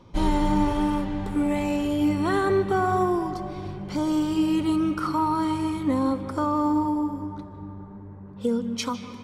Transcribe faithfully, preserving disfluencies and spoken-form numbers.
Brave and bold, paid in coin of gold, he'll chop